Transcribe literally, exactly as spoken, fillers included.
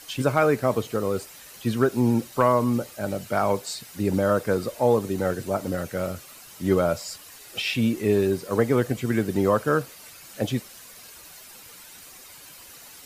she's a highly accomplished journalist. She's written from and about the Americas, all over the Americas, Latin America, U S. She is a regular contributor to The New Yorker, and she's